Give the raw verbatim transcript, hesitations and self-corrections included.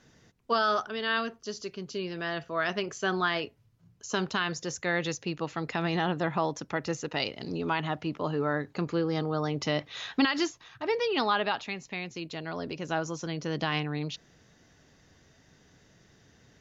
Well, I mean, I would just to continue the metaphor, I think sunlight sometimes discourages people from coming out of their hole to participate. And you might have people who are completely unwilling to. I mean, I just, I've been thinking a lot about transparency generally because I was listening to the Diane Rehm show.